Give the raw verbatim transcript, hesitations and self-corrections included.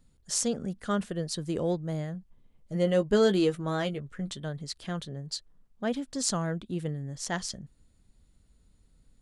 The saintly confidence of the old man, and the nobility of mind imprinted on his countenance, might have disarmed even an assassin.